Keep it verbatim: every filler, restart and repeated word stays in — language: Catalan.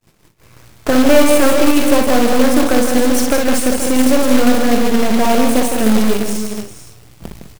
També s'ha utilitzat en algunes ocasions per les seccions en honor de dignataris estrangers.